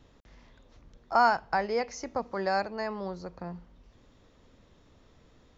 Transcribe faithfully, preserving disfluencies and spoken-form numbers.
а алекси популярная музыка